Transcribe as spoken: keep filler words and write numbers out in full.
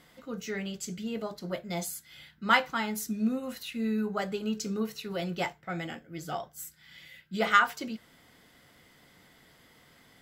journey to be able to witness my clients move through what they need to move through and get permanent results. You have to be